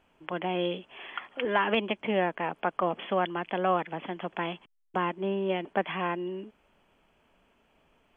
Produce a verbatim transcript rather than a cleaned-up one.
บ่ได้ละเว้นจักเทื่อก็ประกอบส่วนมาตลอดว่าซั่นเถาะไปบาดนี้ประธาน